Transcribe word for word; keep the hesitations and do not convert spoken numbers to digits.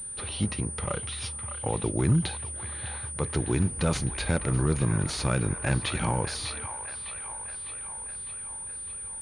heating pipes or the wind, but the wind doesn't tap in rhythm inside an empty house.